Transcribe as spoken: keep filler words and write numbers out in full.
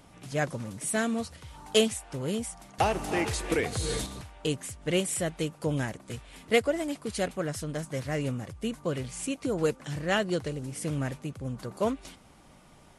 Ya comenzamos. Esto es Arte Express. Exprésate con arte. Recuerden escuchar por las ondas de Radio Martí, por el sitio web radio televisión martí punto com